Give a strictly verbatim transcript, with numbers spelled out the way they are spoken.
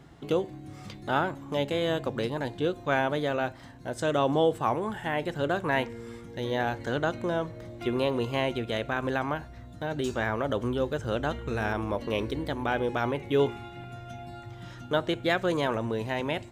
chú. Đó, ngay cái cục điện ở đằng trước. Và bây giờ là à, sơ đồ mô phỏng hai cái thửa đất này. Thì à, thửa đất à, chiều ngang mười hai, chiều dài ba mươi lăm á, nó đi vào nó đụng vô cái thửa đất là một nghìn chín trăm ba mươi ba mét vuông. Nó tiếp giáp với nhau là mười hai mét.